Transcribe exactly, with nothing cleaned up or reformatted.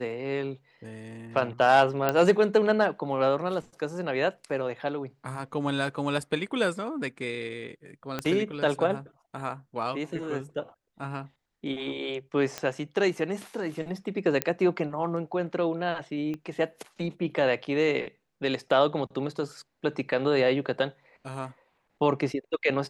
él, eh... fantasmas. Haz de cuenta una como adornan las casas de Navidad, pero de Halloween. Ajá, como en la, como las películas, ¿no? De que, como las sí, películas. Tal cual. Ajá, ajá. Wow. Sí, sí, sí, ajá. Y pues así tradiciones, tradiciones típicas de acá, te digo que no, no encuentro una así que sea típica de aquí de, del estado, como tú me estás platicando de allá de Yucatán. Ajá. Porque siento que no,